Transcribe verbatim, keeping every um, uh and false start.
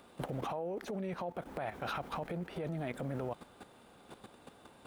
ผมเขาช่วงนี้เขาแปลกๆอะครับเขาเพี้ยนๆยังไงก็ไม่รู้